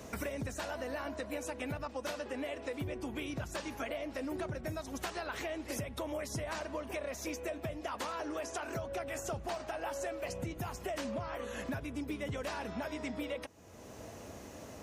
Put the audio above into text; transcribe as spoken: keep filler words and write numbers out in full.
Frente, sal adelante, piensa que nada podrá detenerte. Vive tu vida, sé diferente, nunca pretendas gustarle a la gente. Sé como ese árbol que resiste el vendaval, o esa roca que soporta las embestidas del mar. Nadie te impide llorar, nadie te impide